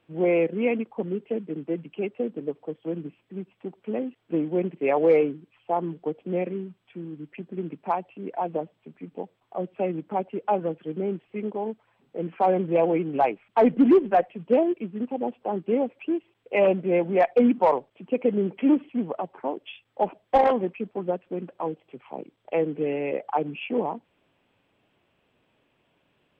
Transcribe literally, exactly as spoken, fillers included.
were really committed and dedicated. And of course, when the split took place, they went their way. Some got married to the people in the party, others to people outside the party, others remained single and found their way in life. I believe that today is International Day of Peace, and uh, we are able to take an inclusive approach of all the people that went out to fight. And uh, I'm sure